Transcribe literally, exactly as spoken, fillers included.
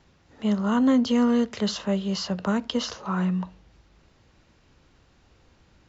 милана делает для своей собаки слайм